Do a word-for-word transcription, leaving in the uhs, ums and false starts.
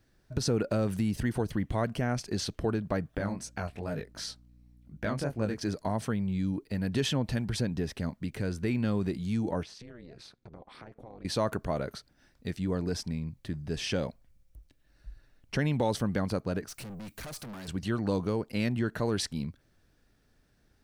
Episode of the three forty-three podcast is supported by Bounce Athletics. Bounce Athletics is offering you an additional ten percent discount because they know that you are serious about high-quality soccer products if you are listening to this show. Training balls from Bounce Athletics can be customized with your logo and your color scheme.